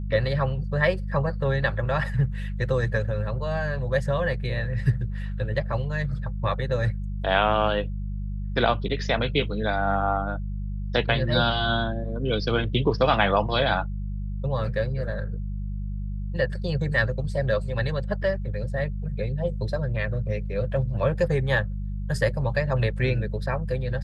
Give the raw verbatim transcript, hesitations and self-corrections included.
cái này không, tôi thấy không có tôi nằm trong đó. Cái tôi thường thường không có mua vé số này kia. Nên là chắc không có hợp hợp với tôi. Trời ơi, thế là ông chỉ thích xem mấy phim kiểu như là xoay Kiểu như quanh thấy, uh, giống như là xoay quanh chính cuộc sống hàng ngày của ông thôi à? đúng rồi, kiểu như là, ý là tất nhiên phim nào tôi cũng xem được, nhưng mà nếu mà thích á, thì tôi sẽ kiểu thấy cuộc sống hàng ngày tôi thì kiểu trong mỗi cái phim nha, nó sẽ có một cái thông điệp riêng về cuộc sống, kiểu như nó